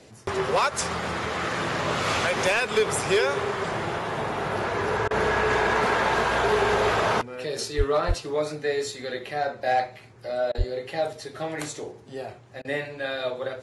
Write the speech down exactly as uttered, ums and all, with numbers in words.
What? My dad lives here? Okay, so you're right, he wasn't there, so you got a cab back, uh, you got a cab to Comedy Store. Yeah. And then uh, what happened?